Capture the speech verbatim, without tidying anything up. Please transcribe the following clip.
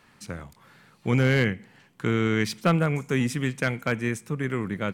오늘 그 십삼 장부터 이십일 장까지 스토리를 우리가